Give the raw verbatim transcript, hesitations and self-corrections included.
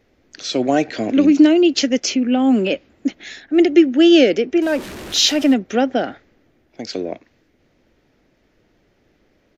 So why can't Look, we... we've known each other too long. It, I mean, it'd be weird. It'd be like shagging a brother. Thanks a lot.